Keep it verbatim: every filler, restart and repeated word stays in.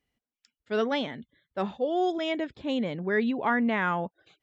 for the land. The whole land of Canaan, where you are now,